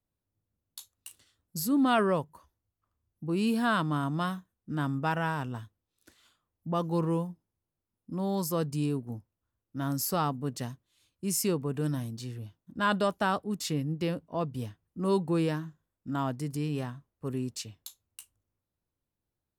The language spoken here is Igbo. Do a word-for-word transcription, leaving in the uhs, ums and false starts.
Zuma Rock bụ ihe ama ama na mbara ala gbagoro n'ụzọ dị egwu na nso Abuja, isi obodo Naịjirịa, na-adọta uche ndị ọbịa n'ogo ya na ọdịdị ya pụrụ iche.